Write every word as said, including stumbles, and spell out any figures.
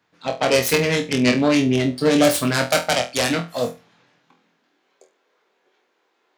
aparecen en el primer movimiento de la sonata para piano op.